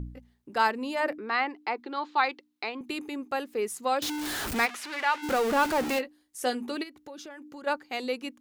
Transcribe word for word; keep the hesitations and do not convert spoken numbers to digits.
Garnier men Acno fight anti pimple face wash, Maxvida प्रौढां खातीर संतुलित पोशण पूरक हें लेगीत